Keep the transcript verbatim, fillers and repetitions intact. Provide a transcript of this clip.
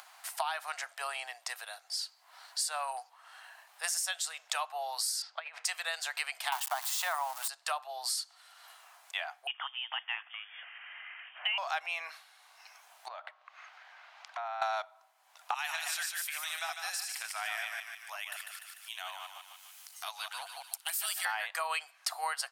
five hundred billion dollars in dividends. So this essentially doubles, like if dividends are giving cash back to shareholders, it doubles. Yeah. Well, I mean, look, uh, I have a certain feeling about this because I am, like, you know, a liberal. I feel like you're I, going towards a